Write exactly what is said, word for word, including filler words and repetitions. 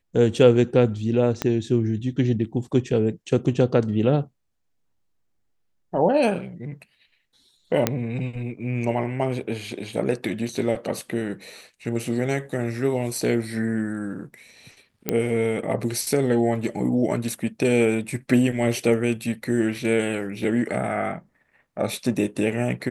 Euh, tu avais quatre villas. C'est c'est aujourd'hui que je découvre que tu avais, tu as, que tu as quatre villas. Ah ouais, euh, normalement, j- j- j'allais te dire cela parce que je me souvenais qu'un jour, on s'est vu euh, à Bruxelles où on, di- où on discutait du pays. Moi, je t'avais dit que j'ai j'ai eu à acheter des terrains,